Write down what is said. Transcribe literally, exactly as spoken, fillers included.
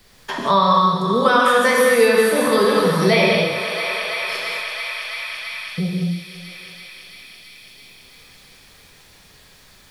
嗯，如果要是再去复合就很累。嗯。